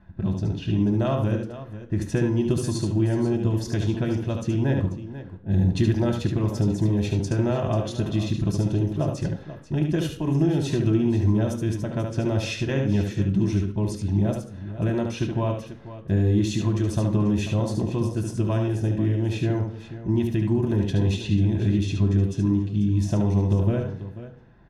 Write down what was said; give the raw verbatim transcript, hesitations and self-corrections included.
procent, czyli my nawet tych cen nie dostosowujemy do wskaźnika inflacyjnego. dziewiętnaście procent zmienia się cena, a czterdzieści procent to inflacja. No i też porównując się do innych miast, to jest taka cena średnia wśród dużych polskich miast, ale na przykład e, jeśli chodzi o sam Dolny Śląsk, no to zdecydowanie znajdujemy się nie w tej górnej części, jeśli chodzi o czynniki samorządowe.